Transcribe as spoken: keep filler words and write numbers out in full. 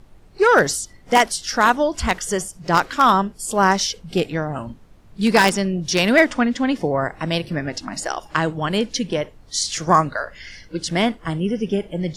yours. That's travel texas dot com slash get your own. You guys, in January of twenty twenty-four, I made a commitment to myself. I wanted to get stronger, which meant I needed to get in the